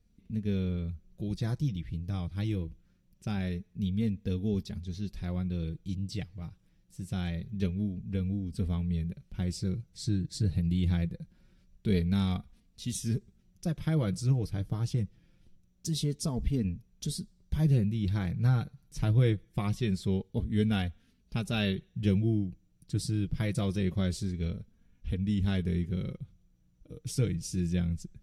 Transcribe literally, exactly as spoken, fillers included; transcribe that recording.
那个国家地理频道，它有在里面得过奖，就是台湾的银奖吧，是在人物人物这方面的拍摄是是很厉害的。对，那其实在拍完之后我才发现这些照片就是拍得很厉害，那才会发现说哦，原来他在人物就是拍照这一块是个很厉害的一个呃摄影师这样子。